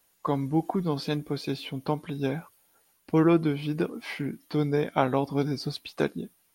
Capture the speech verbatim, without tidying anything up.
Comme beaucoup d'anciennes possessions templières, Palau-de-Vidre fut donné à l'ordre des Hospitaliers.